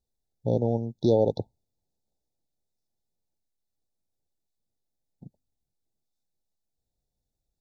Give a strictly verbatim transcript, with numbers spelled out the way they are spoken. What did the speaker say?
en un día barato.